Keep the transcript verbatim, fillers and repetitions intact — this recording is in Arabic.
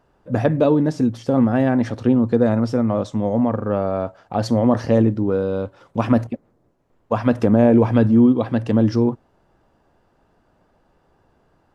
بحب قوي الناس اللي بتشتغل معايا يعني شاطرين وكده، يعني مثلا اسمه عمر آه، اسمه عمر خالد و... واحمد ك... واحمد كمال واحمد يو واحمد كمال جو.